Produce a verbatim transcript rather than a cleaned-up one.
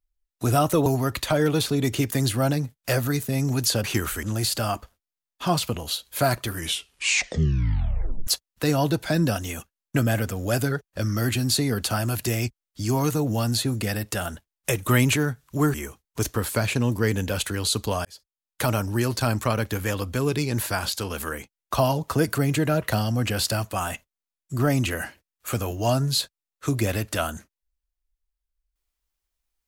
Without the who work tirelessly to keep things running, everything would suddenly stop. Hospitals, factories, schools, they all depend on you. No matter the weather, emergency, or time of day, you're the ones who get it done. At Grainger, we're you with professional-grade industrial supplies. Count on real-time product availability and fast delivery. Call, click Grainger dot com, or just stop by. Grainger, for the ones who get it done.